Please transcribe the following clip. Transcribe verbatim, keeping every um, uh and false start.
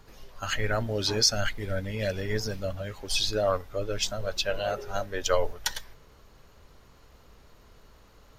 اخیراً موضع سختگیرانهای علیه زندانهای خصوصی در آمریکا داشتند و چقدر هم بجا بود.